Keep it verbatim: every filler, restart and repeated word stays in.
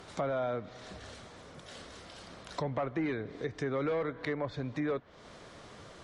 para compartir este dolor que hemos sentido